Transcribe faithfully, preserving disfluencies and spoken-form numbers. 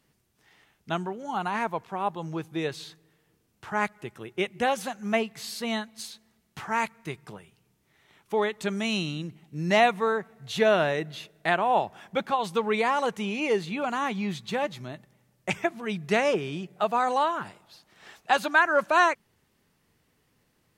Number one, I have a problem with this practically. It doesn't make sense practically for it to mean never judge at all. Because the reality is you and I use judgment every day of our lives. As a matter of fact,